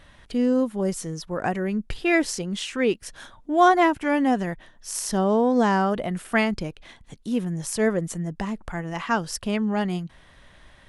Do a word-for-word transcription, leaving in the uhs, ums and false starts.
Two voices were uttering piercing shrieks, one after another, so loud and frantic that even the servants in the back part of the house came running.